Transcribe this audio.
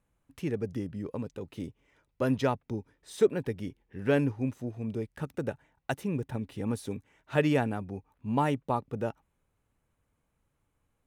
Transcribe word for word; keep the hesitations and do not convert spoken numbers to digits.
ꯊꯤꯔꯕ debut ꯑꯃ ꯇꯧꯈꯤ꯫ ꯄꯟꯖꯥꯕꯄꯨ ꯁꯨꯞꯅꯇꯒꯤ ꯔꯟ ꯍꯨꯝꯐꯨ ꯍꯨꯝꯗꯣꯏ ꯈꯛꯇꯗ ꯑꯊꯤꯡꯕ ꯊꯝꯈꯤ ꯑꯃꯁꯨꯡ ꯍꯔꯤꯌꯥꯅꯥꯕꯨ ꯃꯥꯏꯄꯥꯛꯄꯗ